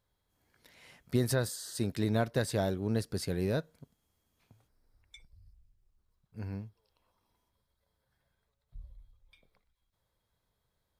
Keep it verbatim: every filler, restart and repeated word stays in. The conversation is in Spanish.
¿Piensas inclinarte hacia alguna especialidad? Ujú.